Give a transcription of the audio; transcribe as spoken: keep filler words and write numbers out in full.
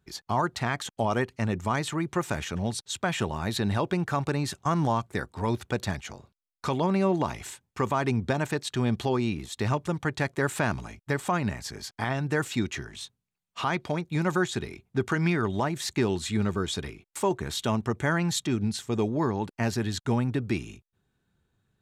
Our tax, audit, and advisory professionals specialize in helping companies unlock their growth potential. Colonial Life, providing benefits to employees to help them protect their family, their finances, and their futures. High Point University, the premier life skills university, focused on preparing students for the world as it is going to be.